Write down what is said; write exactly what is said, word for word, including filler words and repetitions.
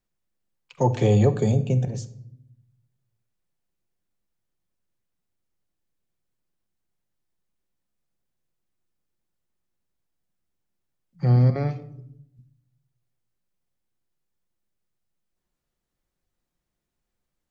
Ok, ok, qué interesante. Mm,